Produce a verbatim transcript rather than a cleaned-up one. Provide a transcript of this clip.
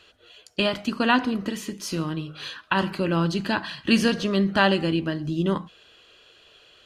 È articolato in tre sezioni: archeologica, risorgimentale garibaldino